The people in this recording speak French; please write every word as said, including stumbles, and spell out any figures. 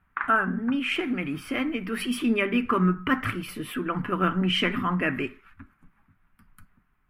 Un Michel Mélicène est aussi signalé comme patrice sous l'empereur Michel Rangabé.